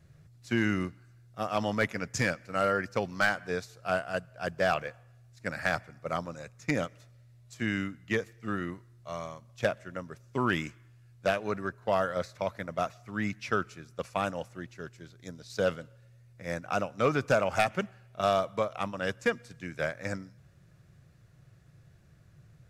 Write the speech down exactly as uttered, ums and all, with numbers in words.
to, uh, I'm going to make an attempt, and I already told Matt this, I, I, I doubt it, it's going to happen, but I'm going to attempt to get through uh, chapter number three. That would require us talking about three churches, the final three churches in the seven. And I don't know that that'll happen, uh, but I'm going to attempt to do that. And